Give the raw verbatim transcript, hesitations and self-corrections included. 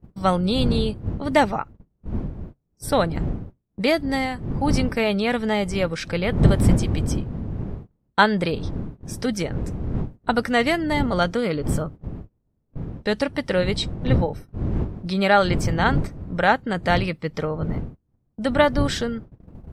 В волнении вдова. Соня. Бедная, худенькая, нервная девушка лет двадцати пяти. Андрей. Студент. Обыкновенное молодое лицо. Петр Петрович Львов. Генерал-лейтенант, брат Натальи Петровны. Добродушен,